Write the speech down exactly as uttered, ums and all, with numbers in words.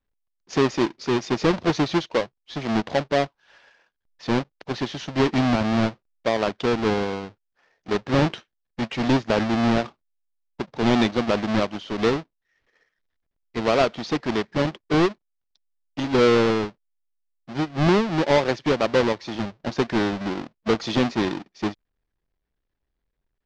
C'est un processus, quoi. Si je ne me trompe pas, c'est un processus ou bien une manière par laquelle euh, les plantes utilisent la lumière. Prenons un exemple, la lumière du soleil. Et voilà, tu sais que les plantes, eux, ils, euh, nous, nous, on respire d'abord l'oxygène. On sait que l'oxygène, c'est